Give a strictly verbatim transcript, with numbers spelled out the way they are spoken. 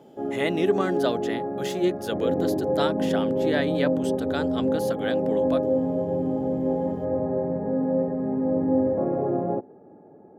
हें निर्माण जावचें अशी एक जबरदस्त तांक श्यामची आई ह्या पुस्तकांत आमकां सगळ्यांक पळोवपाक